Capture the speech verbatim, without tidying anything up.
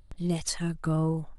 Let her go.